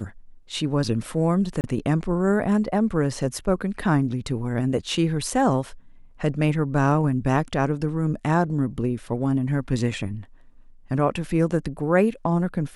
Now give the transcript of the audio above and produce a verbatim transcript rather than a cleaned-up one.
She was informed that the emperor and empress had spoken kindly to her, and that she herself had made her bow and backed out of the room admirably for one in her position, and ought to feel that the great honor conferred